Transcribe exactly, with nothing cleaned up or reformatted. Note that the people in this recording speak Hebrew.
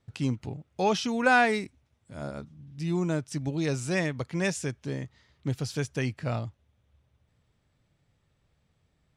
להקים פה. או שאולי הדיון הציבורי הזה בכנסת מפספס את העיקר.